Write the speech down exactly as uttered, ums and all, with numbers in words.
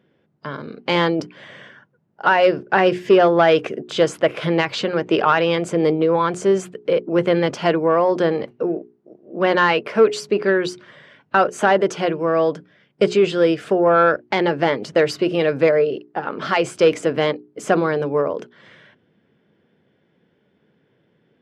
Um, and I I feel like just the connection with the audience and the nuances within the TED world. And when I coach speakers outside the TED world, it's usually for an event. They're speaking at a very um, high-stakes event somewhere in the world.